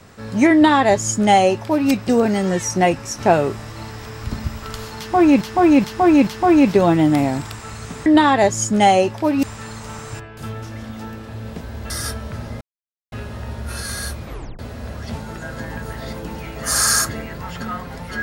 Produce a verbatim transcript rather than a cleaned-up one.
You're not a snake. What are you doing in the snake's tote? What are you, what are you, what are you, what are you doing in there? You're not a snake. What are you?